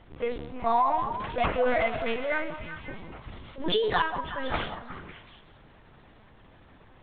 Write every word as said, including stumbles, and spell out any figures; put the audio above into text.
There's small, regular, and premium. We got the premium.